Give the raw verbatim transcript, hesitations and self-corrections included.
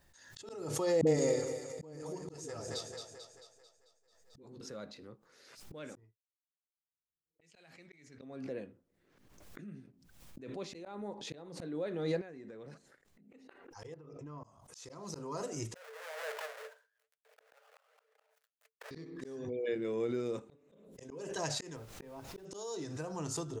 Yo creo que fue, fue justo ese bache. Fue justo ese bache, ¿no? Bueno, sí. Esa es la gente que se tomó el tren. Después llegamos, llegamos al lugar y no había nadie, ¿te acordás? Había, no, llegamos al lugar y estaba... Qué bueno, boludo. El lugar estaba lleno, se vació todo y entramos nosotros.